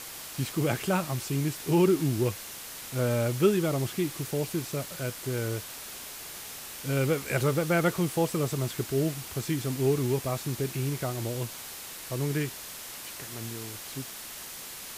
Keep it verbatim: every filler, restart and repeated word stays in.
De skulle være klar om senest otte uger. Øh, ved I, hvad der måske kunne forestille sig, at... Øh, øh, hvad, altså, hvad, hvad, hvad kunne vi forestille os, at man skal bruge præcis om otte uger, bare sådan den ene gang om året? Har du nogen idé? Det gør man jo tit